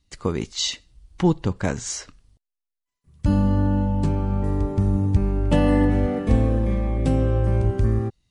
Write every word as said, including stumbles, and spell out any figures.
Petković, putokaz.